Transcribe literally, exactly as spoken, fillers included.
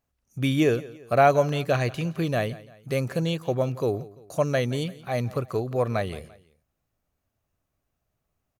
बियो रागमनि गाहायथिं फैनाय देंखोनि खबामखौ खननायनि आइनफोरखौ बरनायो।